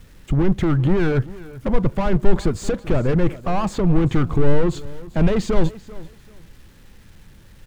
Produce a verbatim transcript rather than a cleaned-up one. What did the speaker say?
It's winter gear. How about the fine folks at Sitka? They make awesome winter clothes, and they sell